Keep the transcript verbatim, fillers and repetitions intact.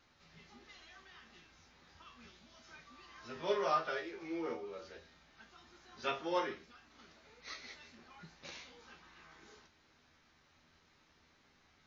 Zatvori vrata i muve ulaze. Zatvori.